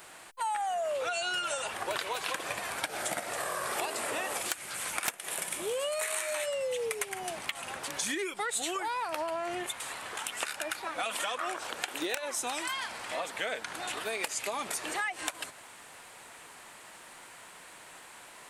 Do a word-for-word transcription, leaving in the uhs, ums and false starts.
Oh! Watch, watch, watch. Watch it. Woo! First boy. try. First try. That was double? Yeah, son. That was good. I think it stomped. He's high.